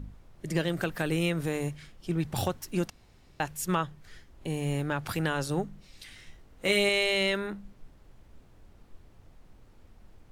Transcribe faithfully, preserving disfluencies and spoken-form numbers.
אתגרים כלכליים, וכאילו היא פחות יותר לעצמה מהבחינה הזו.